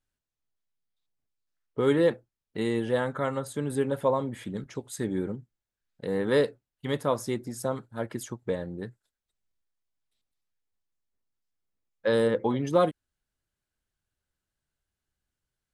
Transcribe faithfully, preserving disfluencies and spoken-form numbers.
Böyle e, reenkarnasyon üzerine falan bir film. Çok seviyorum. E, ve kime tavsiye ettiysem herkes çok beğendi. E, oyuncular